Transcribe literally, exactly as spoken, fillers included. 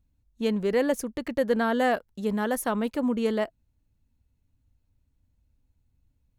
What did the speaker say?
என் விரல சுட்டுக்கிட்டதுனால என்னால சமைக்க முடியல.